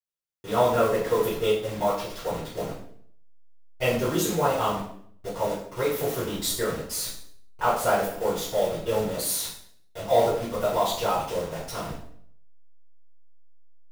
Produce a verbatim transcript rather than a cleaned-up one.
We all know that COVID hit in March of twenty twenty. And the reason why I'm, we'll call it, grateful for the experience, outside, of course, all the illness and all the people that lost jobs during that time,